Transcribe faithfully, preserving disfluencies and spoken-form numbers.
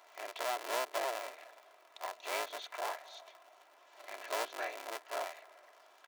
and to admit the name of Jesus Christ, in whose name we pray.